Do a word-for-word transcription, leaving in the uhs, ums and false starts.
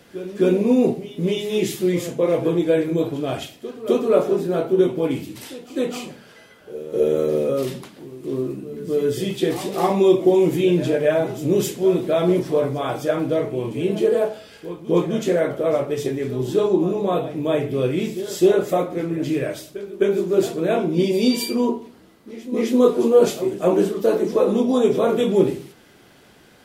că nu ministrul îi supăra pe mine care nu mă cunoaște. Totul a fost de natură politică. Deci, ziceți, am convingerea, nu spun că am informații, am doar convingerea, conducerea actuală a P S D Buzău nu m-a mai dorit să fac prelungirea asta. Pentru că vă spuneam, ministrul nici nu mă cunoaște. Am rezultate nu bune, foarte bune.